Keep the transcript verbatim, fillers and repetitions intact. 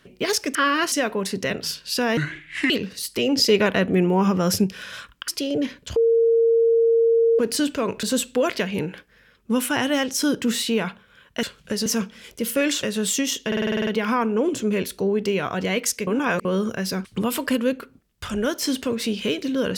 jeg skal tage til at gå til dans, så er det helt stensikkert, at min mor har været sådan, Stine, tro. På et tidspunkt, så spurgte jeg hende, hvorfor er det altid, du siger, at altså, det føles, altså, synes, at jeg har nogen som helst gode idéer, og at jeg ikke skal underhøre noget. Altså, hvorfor kan du ikke på noget tidspunkt sige, hey, det lyder da